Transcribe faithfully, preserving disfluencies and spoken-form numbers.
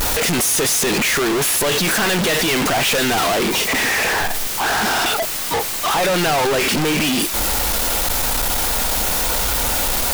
consistent truth. Like, you kind of get the impression that, like, I don't know, like, maybe